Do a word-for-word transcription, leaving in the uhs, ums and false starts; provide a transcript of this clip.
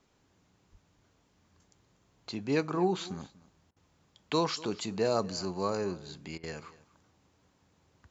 тебе грустно то что тебя обзывают сбер